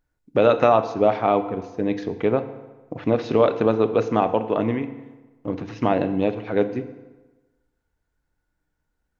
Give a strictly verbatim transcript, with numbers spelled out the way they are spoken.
بدأت ألعب سباحة وكاليستينكس وكده، وفي نفس الوقت بس- بسمع برضو أنمي. لو أنت تسمع الأنميات والحاجات دي.